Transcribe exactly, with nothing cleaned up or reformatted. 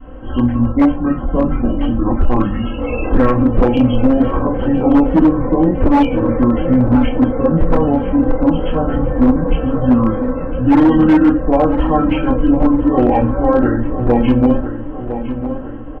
Sent enforcement central to their parties. Now the Belgians will currently elected a fellow president of their team reached the semifinals for the first time in forty-two years. They eliminated five-time champion Brazil on Friday. Belgium was